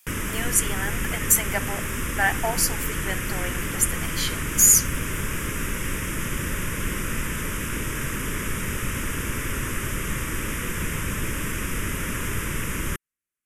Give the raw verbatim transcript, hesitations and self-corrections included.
New Zealand and Singapore are also frequent touring destinations.